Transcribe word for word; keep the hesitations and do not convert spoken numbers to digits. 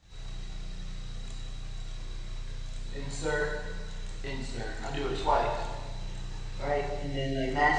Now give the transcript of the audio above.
Insert, insert. I'll do it twice. Right, and then like match.